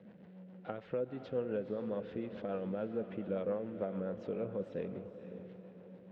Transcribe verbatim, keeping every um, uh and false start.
افرادی چون رضا مافی، فرامرز پیلارام و منصور حسینی